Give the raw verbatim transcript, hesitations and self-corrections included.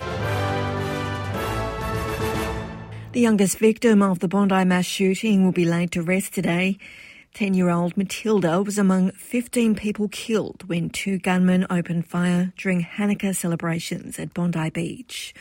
The youngest victim of the Bondi mass shooting will be laid to rest today. ten-year-old Matilda was among fifteen people killed when two gunmen opened fire during Hanukkah celebrations at Bondi Beach.